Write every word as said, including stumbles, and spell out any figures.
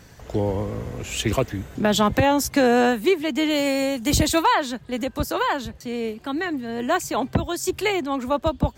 Quoi, c'est gratuit. Ben, j'en pense que vive les dé- déchets sauvages, les dépôts sauvages. C'est quand même, là, c'est, on peut recycler, donc je vois pas pour